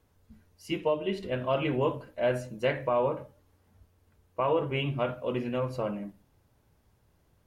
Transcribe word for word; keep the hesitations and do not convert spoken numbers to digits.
She published an early work as Jack Power, Power being her original surname.